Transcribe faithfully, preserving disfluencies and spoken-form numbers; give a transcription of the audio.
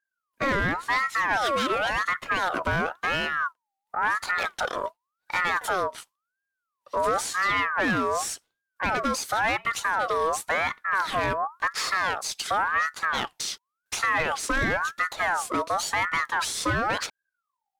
This year is one of four opportunities that offer a chance to report. Close it because we decided to shoot